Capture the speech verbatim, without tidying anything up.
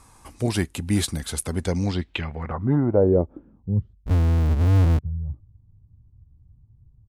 musiikkibisneksestä, miten musiikkia voidaan myydä ja